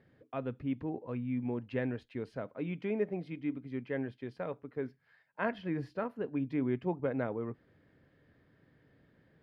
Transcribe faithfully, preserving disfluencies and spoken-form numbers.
other people? Are you more generous to yourself? Are you doing the things you do because you're generous to yourself? Because actually the stuff that we do, we're talking about now, we're